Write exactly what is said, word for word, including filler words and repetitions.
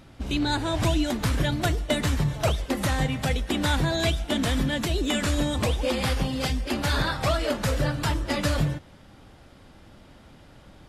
మహాబోయో గుర్రం అంటాడు ఒక్కసారి పడికి మహా లెక్క నన్న చెయ్యడు ఓకే అని అంటే మా ఓయో గుర్రం అంటాడు